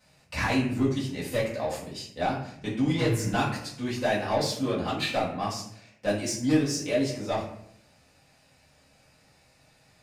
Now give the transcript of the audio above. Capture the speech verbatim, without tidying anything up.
keinen wirklichen Effekt auf mich. Ja? Wenn du jetzt nackt durch deinen Hausflur einen Handstand machst, dann ist mir das ehrlich gesagt